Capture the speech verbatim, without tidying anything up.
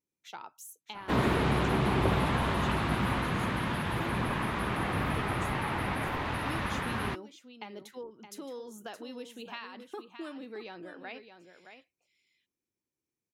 shops. And we wish we knew, and the tool, and tools, the tools that we wish we had, we wish we had when we were younger, when right? We were younger, right?